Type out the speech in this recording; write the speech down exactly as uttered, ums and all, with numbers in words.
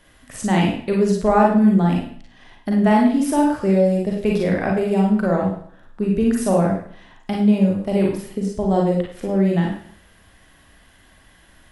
Next night it was broad moonlight, and then he saw clearly the figure of a young girl, weeping sore, and knew that it was his beloved Florina.